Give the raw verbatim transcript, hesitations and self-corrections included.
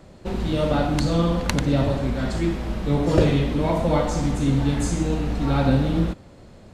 Qui en bas douze ans, côté à votre gratuit. Donc on est une offre activité, il y a des gens qui l'a donné.